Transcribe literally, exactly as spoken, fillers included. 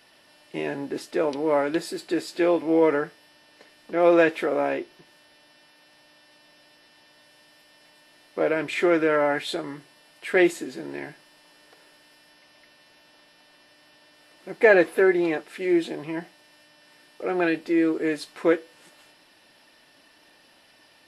and distilled water. This is distilled water, no electrolyte. But I'm sure there are some traces in there. I've got a thirty amp fuse in here. What I'm going to do is put